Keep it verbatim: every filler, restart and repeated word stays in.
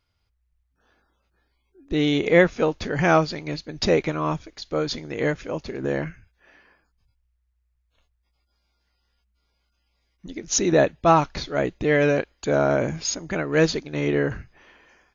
the air filter housing has been taken off, exposing the air filter there. You can see that box right there, that uh, some kind of resonator